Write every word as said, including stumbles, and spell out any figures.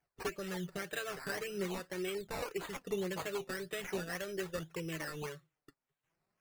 Se comenzó a trabajar inmediatamente y sus primeros habitantes llegaron desde el primer año.